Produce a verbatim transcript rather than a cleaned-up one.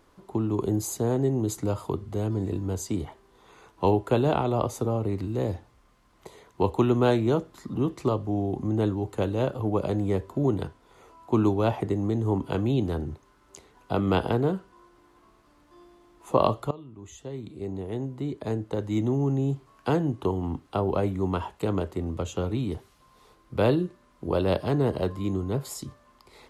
كل إنسان مثل خدام للمسيح ووكلاء على أسرار الله، وكل ما يطلب من الوكلاء هو أن يكون كل واحد منهم أمينا. أما أنا فأقل شيء عندي أن تدينوني أنتم أو أي محكمة بشرية، بل ولا أنا أدين نفسي،